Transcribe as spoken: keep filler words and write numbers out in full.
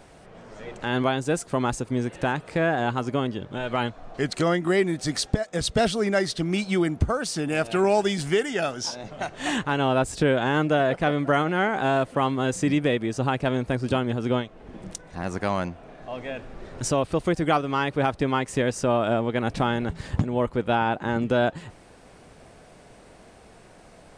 And Brian Zisk from Massive Music Tech. Uh, how's it going, uh, Brian? It's going great, and it's especially nice to meet you in person after all these videos. I know, that's true. And uh, Kevin Browner uh, from uh, C D Baby. So hi, Kevin. Thanks for joining me. How's it going? How's it going? All good. So feel free to grab the mic. We have two mics here, so uh, we're going to try and, and work with that. And uh,